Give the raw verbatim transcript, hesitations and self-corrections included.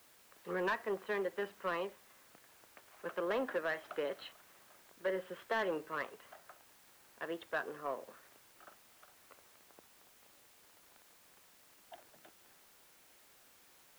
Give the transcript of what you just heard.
We're not concerned at this point with the length of our stitch, but it's the starting point of each buttonhole.